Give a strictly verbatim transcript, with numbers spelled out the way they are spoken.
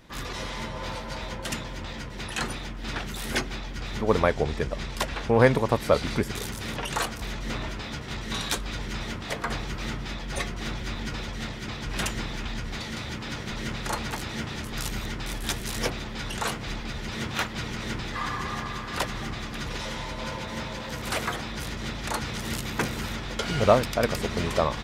どこでマイクを見てんだ。この辺とか立ってたらびっくりするよ。誰かそこにいたな。